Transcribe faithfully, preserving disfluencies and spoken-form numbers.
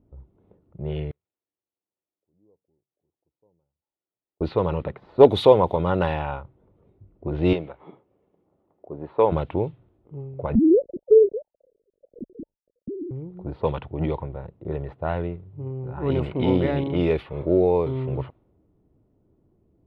ni kujua kusoma kusoma nota. Sio kusoma kwa maana ya kuzimba, kuzisoma tu kwa kuzisoma tu kujua kwamba ile mistari hii hii funguo funguo